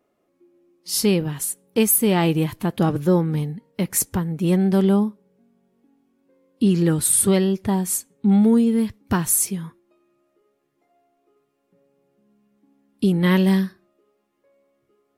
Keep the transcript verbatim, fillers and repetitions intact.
Llevas ese aire hasta tu abdomen expandiéndolo y lo sueltas muy despacio. Inhala